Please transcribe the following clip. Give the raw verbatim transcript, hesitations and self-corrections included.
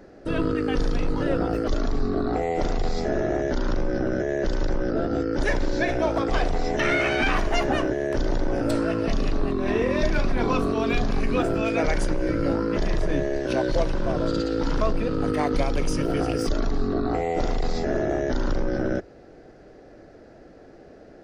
Gostou, né? O que é isso aí? Já pode falar. Fala o quê? A cagada que você fez nesse...